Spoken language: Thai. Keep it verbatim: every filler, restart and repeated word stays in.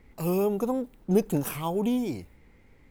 เออมันก็ต้องนึกถึงเขาดิ